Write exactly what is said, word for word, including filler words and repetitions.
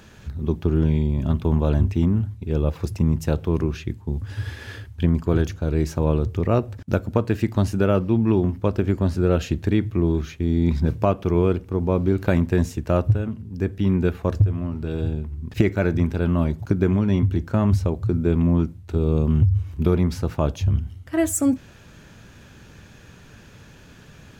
doctorului Anton Valentin. El a fost inițiatorul și cu primii colegi care i s-au alăturat. Dacă poate fi considerat dublu, poate fi considerat și triplu și de patru ori, probabil, ca intensitate. Depinde foarte mult de fiecare dintre noi, cât de mult ne implicăm sau cât de mult uh, dorim să facem. Care sunt